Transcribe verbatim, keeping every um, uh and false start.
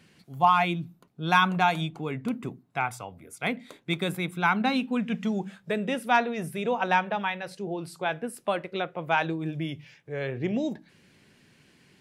while lambda equal to two. That's obvious, right? Because if lambda equal to two, then this value is zero, a lambda minus two whole square, this particular value will be uh, removed.